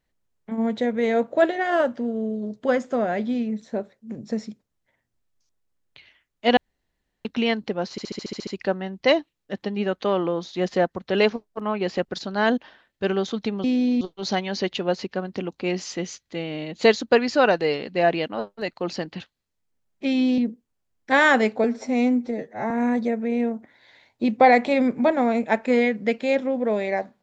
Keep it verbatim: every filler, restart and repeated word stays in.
Oh, ya veo. ¿Cuál era tu puesto allí, Sof- Ceci? Era mi cliente básicamente. He atendido todos los, ya sea por teléfono, ya sea personal, pero los últimos dos años he hecho básicamente lo que es este ser supervisora de, de área, ¿no? De call center. Y, ah, de call center. Ah, ya veo. ¿Y para qué, bueno, eh, a qué, de qué rubro era?